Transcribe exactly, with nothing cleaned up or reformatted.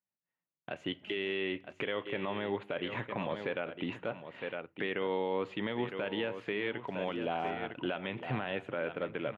Así que creo que no me gustaría como ser artista, pero sí me gustaría ser como la, la mente maestra detrás del arte.